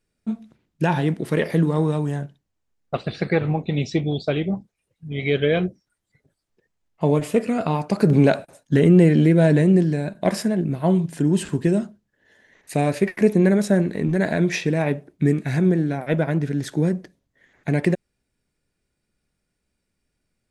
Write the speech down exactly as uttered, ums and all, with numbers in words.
لا هيبقوا فريق حلو قوي قوي يعني. طب تفتكر ممكن يسيبوا ساليبا يجي الريال؟ هو الفكره اعتقد إن لا، لان ليه بقى؟ لان الارسنال معاهم فلوس وكده. ففكره ان انا مثلا ان انا امشي لاعب من اهم اللاعيبه عندي في السكواد، انا كده